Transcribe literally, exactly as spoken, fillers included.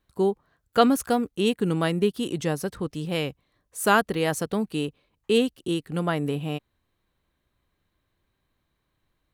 کو کم از کم ایک نمائندے کی اجازت ہوتی ہے سات ریاستوں کے ایک ایک نمائندے ہیں ۔